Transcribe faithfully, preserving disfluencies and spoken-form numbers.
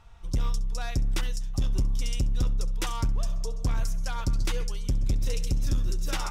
Young black prince to the king of the block. But why stop there when you can take it to the top?